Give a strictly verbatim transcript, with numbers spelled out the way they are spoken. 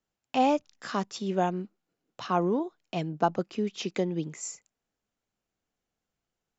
Air Karthira Paru and Barbecue Chicken Wings